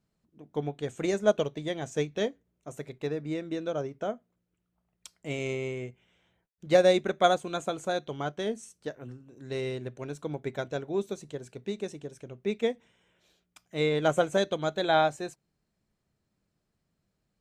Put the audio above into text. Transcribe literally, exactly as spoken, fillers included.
como que fríes la tortilla en aceite hasta que quede bien, bien doradita. Eh, ya de ahí preparas una salsa de tomates, ya, le, le pones como picante al gusto, si quieres que pique, si quieres que no pique. Eh, la salsa de tomate la haces